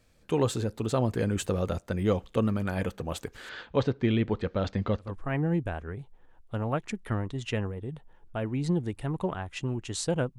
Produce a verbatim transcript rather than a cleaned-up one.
tulossa, sieltä tuli saman tien ystävältä, että niin joo, tonne mennään ehdottomasti. Ostettiin liput ja päästiin katsomaan. A primary battery, an electric current is generated by reason of the chemical action which is set up